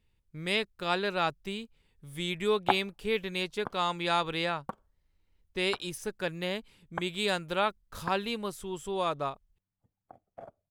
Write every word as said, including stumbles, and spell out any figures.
में कल्ल राती वीडियो गेम खेढने च कामयाब रेहा ते इस कन्नै मिगी अंदरा खाल्ली मसूस होआ दा।